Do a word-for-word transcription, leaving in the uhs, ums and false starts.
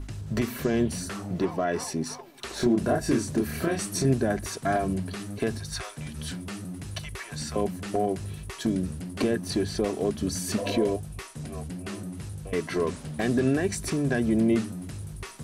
different devices. So that is the first thing that I'm here to tell you, to keep yourself, or to get yourself, or to secure AirDrop. And the next thing that you need